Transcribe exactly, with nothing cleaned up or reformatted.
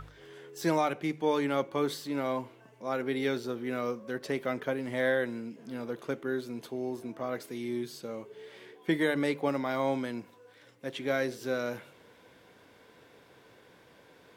seen a lot of people, you know, post, you know, a lot of videos of, you know, their take on cutting hair and, you know, their clippers and tools and products they use. So figured I'd make one of my own and let you guys uh,